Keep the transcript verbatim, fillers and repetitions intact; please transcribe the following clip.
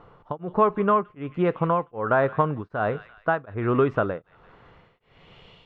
সন্মুখৰ পিনৰ খিৰিকী এখনৰ পৰ্দা এখন গুচাই তাই বাহিৰলৈ চালে।